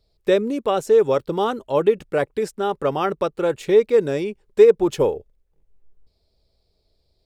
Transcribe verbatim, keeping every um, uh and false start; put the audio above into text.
તેમની પાસે વર્તમાન ઓડિટ પ્રેક્ટિસના પ્રમાણપત્ર છે કે નહીં તે પૂછો.